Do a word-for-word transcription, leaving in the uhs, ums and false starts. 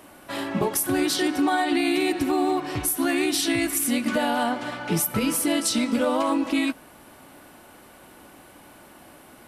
Бог слышит молитву, слышит всегда из тысячи громких